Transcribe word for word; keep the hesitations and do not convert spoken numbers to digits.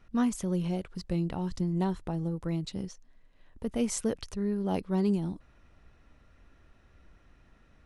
My silly head was banged often enough by low branches, but they slipped through like running elk.